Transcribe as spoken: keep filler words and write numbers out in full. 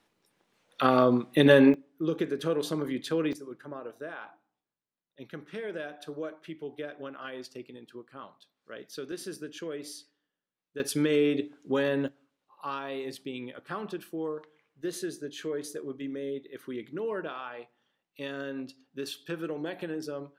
Um, and then look at the total sum of utilities that would come out of that and compare that to what people get when I is taken into account, right? So this is the choice that's made when I is being accounted for. This is the choice that would be made if we ignored I, and this pivotal mechanism